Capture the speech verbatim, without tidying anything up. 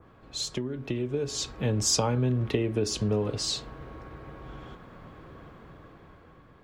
Stuart Davis and Simon Davis Millis.